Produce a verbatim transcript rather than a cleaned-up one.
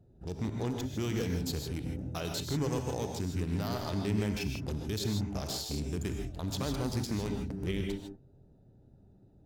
Gruppen- und Bürgerinitiativen. Als Kümmerer vor Ort sind wir nah an den Menschen und wissen, was sie bewegt. Am zweiundzwanzigsten neunten wählt